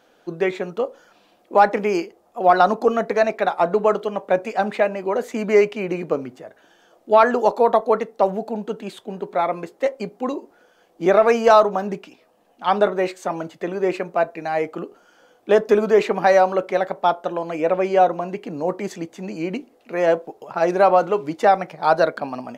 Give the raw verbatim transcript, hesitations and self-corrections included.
ఉద్దేశంతో వాటిని వాళ్ళు అనుకున్నట్టుగానే ఇక్కడ అడ్డుపడుతున్న ప్రతి అంశాన్ని కూడా సిబిఐకి ఈడీకి పంపించారు. వాళ్ళు ఒక్కోటొక్కోటి తవ్వుకుంటూ తీసుకుంటూ ప్రారంభిస్తే ఇప్పుడు ఇరవై ఆరు మందికి ఆంధ్రప్రదేశ్కి సంబంధించి తెలుగుదేశం పార్టీ నాయకులు లేదా తెలుగుదేశం హయాంలో కీలక పాత్రలో ఉన్న ఇరవై ఆరు మందికి నోటీసులు ఇచ్చింది ఈడీ. రేపు హైదరాబాద్లో విచారణకి హాజరు కమ్మనమని.